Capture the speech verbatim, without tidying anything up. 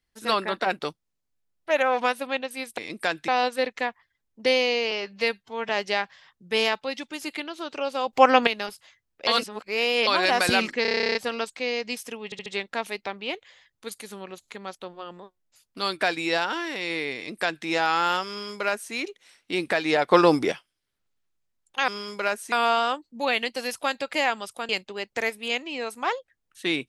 No, no cerca, tanto. pero más o menos sí está En cantidad. cerca de, de por allá. Vea, pues yo pensé que nosotros, o por lo menos, No, es como que, no, no, la- la- Brasil, que son los que distribuyen café también, pues que somos los que más tomamos. no, en calidad, eh, en cantidad mm, Brasil y en calidad Colombia. Ah, Mm, Brasil, ah, bueno, entonces, ¿cuánto quedamos? ¿Cuánto? Bien, tuve tres bien y dos mal. sí.